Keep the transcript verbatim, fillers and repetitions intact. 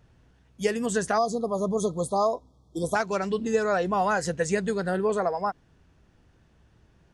Y él mismo se estaba haciendo pasar por secuestrado y le estaba cobrando un dinero a la misma mamá, setecientos cincuenta mil pesos a la mamá.